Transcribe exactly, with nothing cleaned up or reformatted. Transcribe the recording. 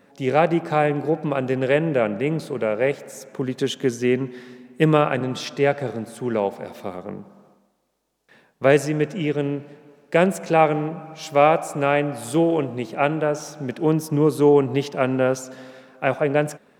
Die radikalen Gruppen an den Rändern, links oder rechts, politisch gesehen, immer einen stärkeren Zulauf erfahren, weil sie mit ihren ganz klaren Schwarz, Nein, so und nicht anders, mit uns nur so und nicht anders, auch ein ganz